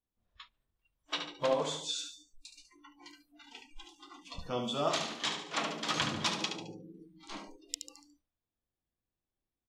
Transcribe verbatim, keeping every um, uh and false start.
posts, comes up,